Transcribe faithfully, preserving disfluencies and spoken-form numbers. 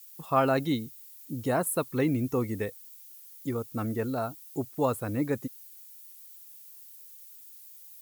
ಹಾಳಾಗಿ gas supply ನಿಂತೋಗಿದೆ. ಇವತ್ ನಮ್ಗೆಲ್ಲ ಉಪ್ವಾಸನೇ ಗತಿ.